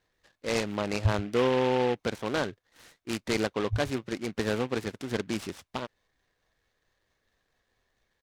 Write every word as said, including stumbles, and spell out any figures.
eh, manejando personal y te la colocas y, y empezás a ofrecer tus servicios. ¡Pam!